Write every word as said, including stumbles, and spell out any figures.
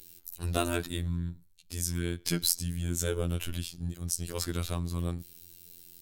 Und dann halt eben diese Tipps, die wir selber natürlich uns nicht ausgedacht haben, sondern